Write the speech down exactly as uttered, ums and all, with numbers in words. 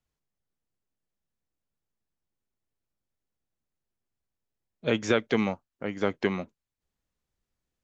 Exactement, exactement.